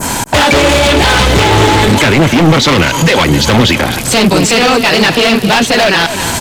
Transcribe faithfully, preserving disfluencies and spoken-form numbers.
Cadena cien Barcelona, deu anys de música. cent punt zero, Cadena cien Barcelona.